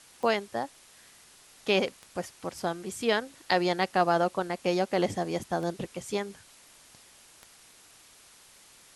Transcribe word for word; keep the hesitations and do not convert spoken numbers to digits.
cuenta que, pues por su ambición, habían acabado con aquello que les había estado enriqueciendo.